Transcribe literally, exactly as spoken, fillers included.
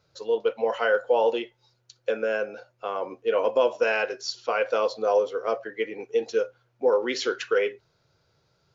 It's a little bit more higher quality. And then, um, you know, above that, it's five thousand dollars or up. You're getting into more research grade.